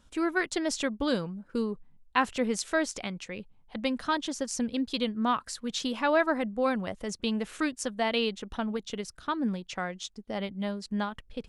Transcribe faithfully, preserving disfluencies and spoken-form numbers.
To revert to Mister Bloom, who, after his first entry, had been conscious of some impudent mocks which he however had borne with as being the fruits of that age upon which it is commonly charged that it knows not pity.